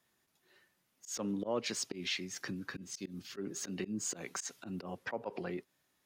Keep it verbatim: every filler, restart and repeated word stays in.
Some larger species can consume fruits and insects, and are probably